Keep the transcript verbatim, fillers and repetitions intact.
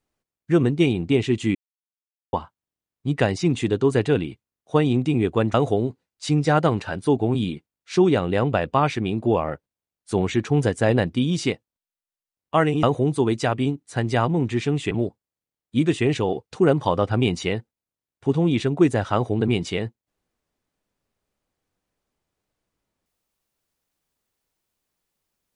热门电影电视剧，哇，你感兴趣的都在这里，欢迎订阅关注。韩红倾家荡产做公益，收养两百八十名孤儿，总是冲在灾难第一线。二零一韩红作为嘉宾参加梦之声选目，一个选手突然跑到他面前，扑通一声跪在韩红的面前。